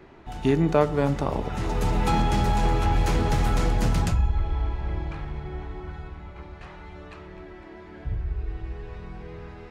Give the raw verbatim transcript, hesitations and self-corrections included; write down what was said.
Jeden Tag während der Arbeit.